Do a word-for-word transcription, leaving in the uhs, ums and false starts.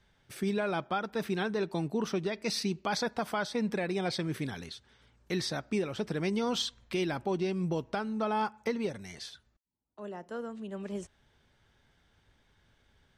fila la parte final del concurso, ya que si pasa esta fase entraría en las semifinales. Elsa pide a los extremeños que la apoyen votándola el viernes. Hola a todos, mi nombre es...